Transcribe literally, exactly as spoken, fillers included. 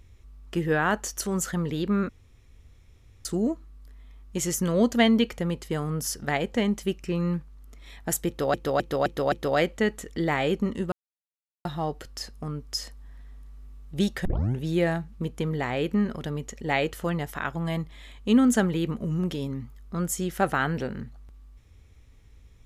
gehört zu unserem Leben zu? Ist es notwendig, damit wir uns weiterentwickeln? Was bedeutet, bedeutet Leiden überhaupt und wie können wir mit dem Leiden oder mit leidvollen Erfahrungen in unserem Leben umgehen und sie verwandeln?